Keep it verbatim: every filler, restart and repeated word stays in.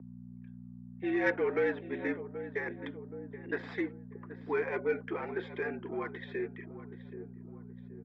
He had always believed that the sick were able to understand what he said.